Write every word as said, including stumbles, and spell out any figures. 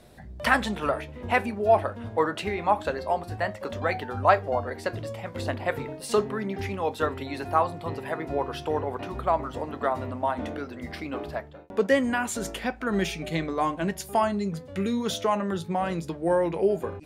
Tangent alert! Heavy water, or deuterium oxide, is almost identical to regular light water except it is ten percent heavier. The Sudbury Neutrino Observatory used a thousand tons of heavy water stored over two kilometers underground in the mine to build a neutrino detector. But then NASA's Kepler mission came along and its findings blew astronomers' minds the world over.